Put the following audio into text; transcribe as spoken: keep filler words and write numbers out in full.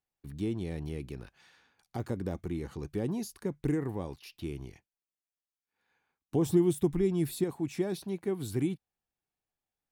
Евгения Онегина, а когда приехала пианистка, прервал чтение. После выступлений всех участников зрители